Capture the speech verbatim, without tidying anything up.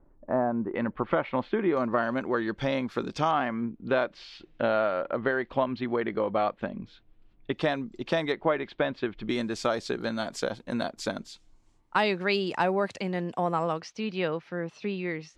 And in a professional studio environment where you're paying for the time, that's uh, a very clumsy way to go about things. It can it can get quite expensive to be indecisive in that set, in that sense. I agree. I worked in an all-analog studio for three years